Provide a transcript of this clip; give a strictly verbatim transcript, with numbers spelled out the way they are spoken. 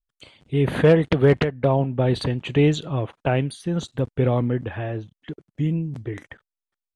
He felt weighted down by centuries of time since the pyramid had been built.